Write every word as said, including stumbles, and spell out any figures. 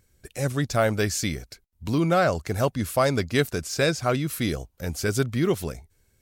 every time they see it. Blue Nile can help you find the gift that says how you feel and says it beautifully.